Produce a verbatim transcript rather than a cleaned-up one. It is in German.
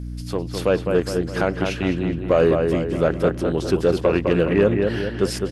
zum zweiten Wechsel krankgeschrieben, weil sie gesagt hat, du musst jetzt erstmal regenerieren. Das